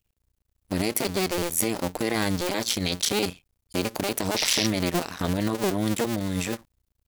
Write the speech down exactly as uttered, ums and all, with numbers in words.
Oreyetegyerize oku erangi ya kinekye erikureetaho okushemererwa hamwe n'oburungi omu nju.